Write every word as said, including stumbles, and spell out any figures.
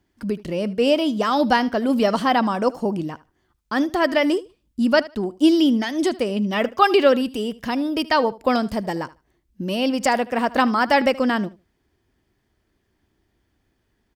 ಬಿಟ್ರೆ ಬೇರೆ ಯಾವ್ ಬ್ಯಾಂಕಲ್ಲೂ ವ್ಯವಹಾರ ಮಾಡೋಕ್ ಹೋಗಿಲ್ಲ. ಅಂಥಾದ್ರಲ್ಲಿ ಇವತ್ತು ಇಲ್ಲಿ ನನ್ಜೊತೆ ನಡ್ಕೊಂಡಿರೋ ರೀತಿ ಖಂಡಿತ ಒಪ್ಕೊಳೋಂಥದ್ದಲ್ಲ. ಮೇಲ್ವಿಚಾರಕ್ರ ಹತ್ರ ಮಾತಾಡ್ಬೇಕು ನಾನು.